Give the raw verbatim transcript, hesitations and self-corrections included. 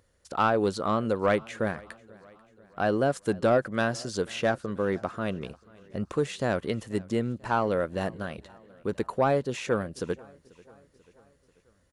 I was on the right track. I left the dark masses of Shaphambury behind me and pushed out into the dim pallor of that night with the quiet assurance of it.